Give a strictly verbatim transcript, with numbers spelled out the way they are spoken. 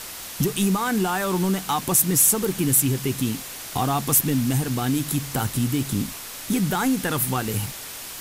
जो ईमान लाए और उन्होंने आपस में सब्र की नसीहतें की और आपस में मेहरबानी की ताकीदें की, ये दाईं तरफ वाले हैं।